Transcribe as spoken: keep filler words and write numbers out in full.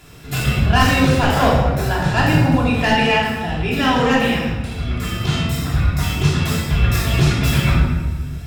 Radio Fator, la radio comunitaria de Vila Urania.